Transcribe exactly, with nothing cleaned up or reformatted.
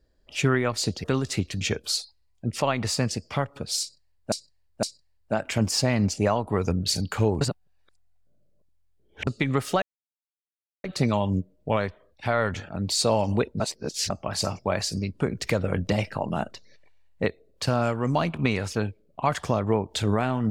curiosity, ability to chips, and find a sense of purpose that, that, that transcends the algorithms and code. I've been reflecting on what I heard and saw and witnessed at South by Southwest and been putting together a deck on that. It uh, reminded me of the article I wrote around